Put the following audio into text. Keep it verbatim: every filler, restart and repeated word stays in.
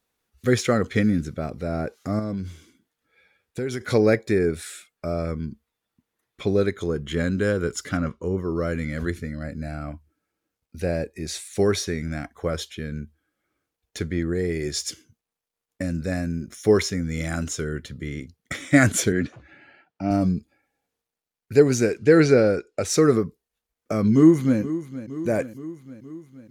very strong opinions about that. Um, there's a collective um, political agenda that's kind of overriding everything right now that is forcing that question to be raised and then forcing the answer to be answered. Um, there was a, there was a, a sort of a, a movement, movement that movement, movement, movement.